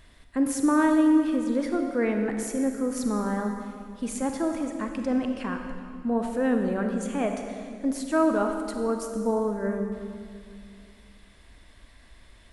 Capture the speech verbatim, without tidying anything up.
And smiling his little grim, cynical smile, he settled his academic cap more firmly on his head and strolled off towards the ballroom.